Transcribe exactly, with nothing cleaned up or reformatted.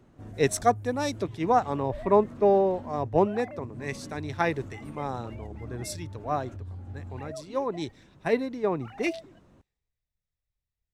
え使ってない時はあのフロントあボンネットのね下に入るって今のモデルスリーと ワイ とかもね同じように入れるようにでき